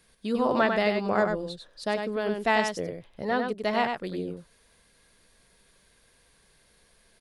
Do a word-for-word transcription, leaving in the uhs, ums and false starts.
You hold my bag of marbles so I can run faster, and I'll get the hat for you.